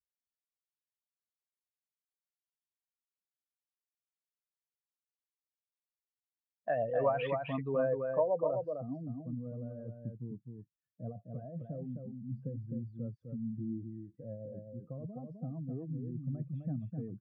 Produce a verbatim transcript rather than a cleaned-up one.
É, eu acho que quando é colaboração, quando ela é tipo, ela fecha um, um serviço assim de, é, de colaboração mesmo, de, como é que chama, Pedro?